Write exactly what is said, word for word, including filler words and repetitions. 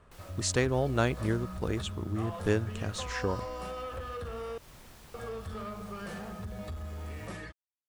We stayed all night near the place where we had been cast ashore.